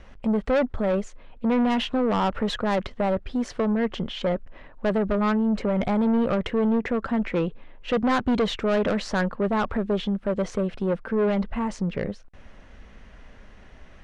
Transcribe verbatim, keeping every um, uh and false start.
In the third place, international law prescribed that a peaceful merchant ship, whether belonging to an enemy or to a neutral country, should not be destroyed or sunk without provision for the safety of crew and passengers.